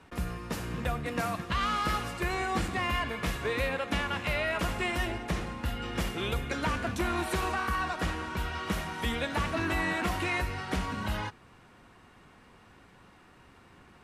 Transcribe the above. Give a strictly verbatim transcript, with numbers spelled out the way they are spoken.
Don't you know I'm still standing better than I ever did, looking like a true survivor, feeling like a little kid.